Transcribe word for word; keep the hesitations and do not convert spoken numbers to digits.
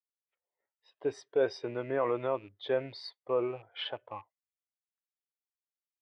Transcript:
Cette espèce est nommée en l'honneur de James Paul Chapin.